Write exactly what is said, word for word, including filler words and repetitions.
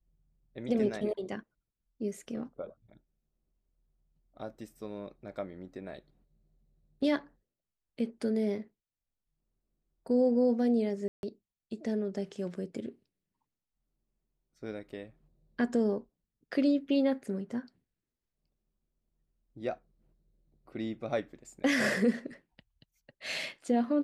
え、見でもいてないの？けないんだ、ゆうすけは。アーティストの中身見てない？いや、えっとね、ゴーゴーバニラズにいたのだけ覚えてる。それだけ？あと、クリーピーナッツもいた。 いや、クリープハイプですね。じゃあ本